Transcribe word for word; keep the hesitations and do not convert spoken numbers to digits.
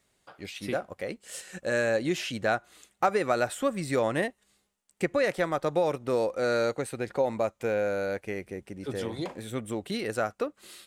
Yoshida, sì. ok? Uh, Yoshida aveva la sua visione, che poi ha chiamato a bordo uh, questo del combat uh, che, che, che dite Suzuki. Suzuki, esatto.